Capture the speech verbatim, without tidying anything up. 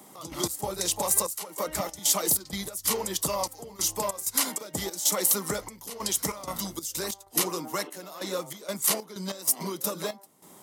Du bist voll der Spaß, das voll verkackt, die Scheiße, die das Klo nicht traf, ohne Spaß. Bei dir ist Scheiße Rappen chronisch brach. Du bist schlecht, Rot und Rack, kein Eier wie ein Vogelnest, null Talent.